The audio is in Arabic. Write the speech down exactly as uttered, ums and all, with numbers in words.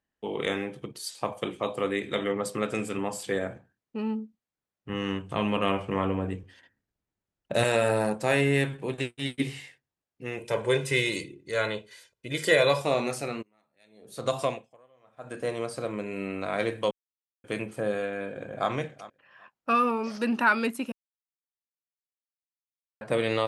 يعني انتوا كنتوا صحاب في الفترة دي قبل ما البسملة تنزل مصر يعني؟ مم. امم أول مرة أعرف المعلومة دي. آه طيب قولي لي. مم، طب وانتي يعني ليكي علاقة مثلا، يعني صداقة مقربة مع حد تاني مثلا من عائلة بابا، بنت آه، عمك؟ اه، بنت عمتي كانت. اعتبري انها